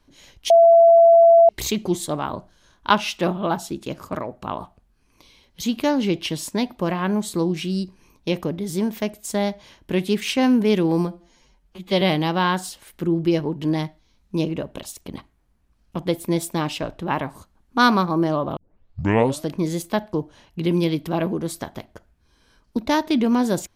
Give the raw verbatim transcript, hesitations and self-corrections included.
Č... přikusoval, až to hlasitě chroupalo. Říkal, že česnek po ránu slouží jako dezinfekce proti všem virům, které na vás v průběhu dne někdo prskne. Otec nesnášel tvaroh. Máma ho milovala. Byla ostatně ze statku, kde měli tvarohu dostatek. U táty doma zas